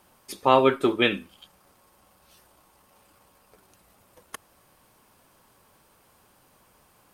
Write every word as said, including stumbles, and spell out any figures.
It's power to win.